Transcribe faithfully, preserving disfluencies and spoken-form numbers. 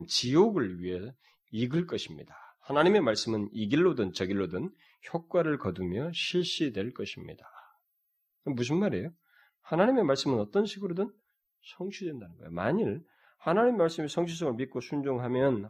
지옥을 위해 이길 것입니다. 하나님의 말씀은 이 길로든 저 길로든 효과를 거두며 실시될 것입니다. 무슨 말이에요? 하나님의 말씀은 어떤 식으로든 성취된다는 거예요. 만일 하나님의 말씀이 성취성을 믿고 순종하면